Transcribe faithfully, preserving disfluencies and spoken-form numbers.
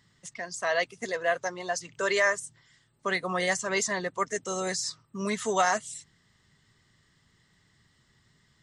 Descansar, hay que celebrar también las victorias, porque como ya sabéis, en el deporte todo es muy fugaz.